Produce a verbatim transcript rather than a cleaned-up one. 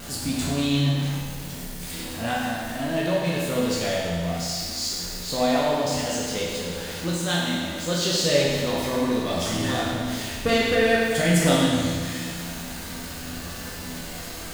It's between, and I, and I don't mean to throw this guy under the bus, so I almost hesitate to. Let's not name names. Let's just say, no, throw him under the bus. Yeah. Beep, beep, train's coming.